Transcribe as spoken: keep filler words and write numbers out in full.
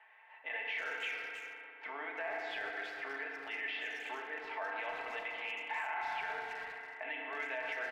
in a church. Through that service, through his leadership, through his heart, he ultimately became pastor and then grew that church